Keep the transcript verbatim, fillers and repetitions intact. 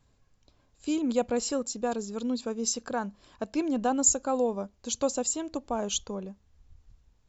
фильм я просил тебя развернуть во весь экран а ты мне дана соколова ты что совсем тупая что ли